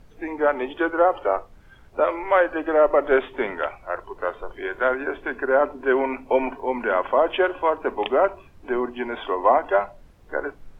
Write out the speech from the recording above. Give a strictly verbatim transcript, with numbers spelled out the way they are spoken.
Stinga nici de dreapta, dar mai degrabă de stânga ar putea să fie. Dar este creat de un om, om de afaceri foarte bogat, de origine slovacă, care